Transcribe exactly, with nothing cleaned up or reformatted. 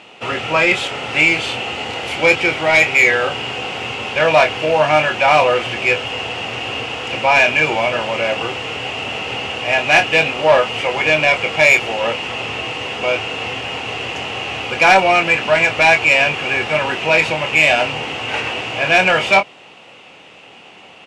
Replace these switches right here. They're like four hundred dollars to get to buy a new one or whatever. And that didn't work, so we didn't have to pay for it. But the guy wanted me to bring it back in because he was going to replace them again. And then there's some